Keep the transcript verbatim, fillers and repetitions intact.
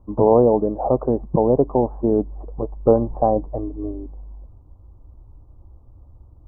broiled in Hooker's political feuds with Burnside and Meade.